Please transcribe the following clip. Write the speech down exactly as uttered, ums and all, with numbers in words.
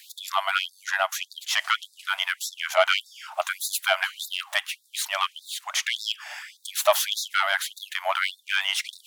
To znamená, že například čekání na nedopustí řady a ten systém neuzněl teď směla být spočtení. Tím stav se říká, jak se díky moderní dělničky